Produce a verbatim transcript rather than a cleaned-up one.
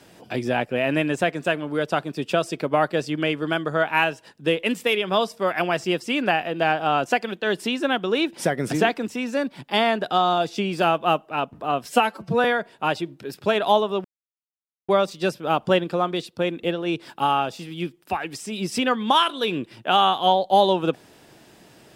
Exactly. And then the second segment, we were talking to Chelsea Cabarcas. You may remember her as the in-stadium host for N Y C F C in that in that uh, second or third season, I believe. Second season. Second season. And uh, she's a, a, a, a soccer player. Uh, she played all over the world. She just uh, played in Colombia. She played in Italy. Uh, she, you, you've seen her modeling uh, all, all over the